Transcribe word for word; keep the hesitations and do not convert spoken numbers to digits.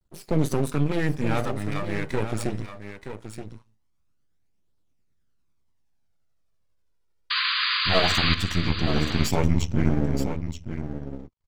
También está buscando la identidad, también la vida que va creciendo, la vida que va creciendo. No, estamos haciendo todo tres años, pero, tres años, pero...